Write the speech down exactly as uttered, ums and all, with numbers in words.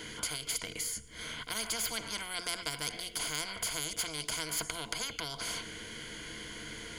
teach this. And I just want you to remember that you can teach and you can support people